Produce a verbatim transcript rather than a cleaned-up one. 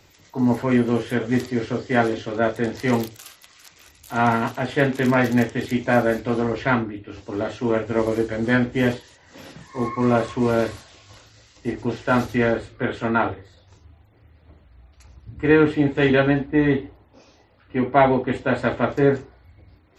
como foi o dos servicios sociales ou da atención a, a xente máis necesitada en todos os ámbitos, polas súas drogodependencias ou polas súas circunstancias personales. Creo sinceramente que o pago que estás a facer